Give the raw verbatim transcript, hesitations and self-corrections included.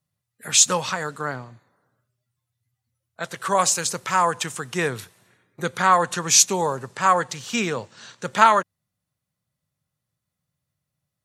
There's no higher ground. At the cross, there's the power to forgive, the power to restore, the power to heal, the power